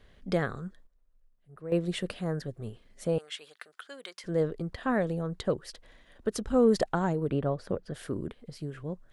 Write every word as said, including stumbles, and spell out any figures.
down and gravely shook hands with me, saying she had concluded to live entirely on toast, but supposed I would eat all sorts of food, as usual,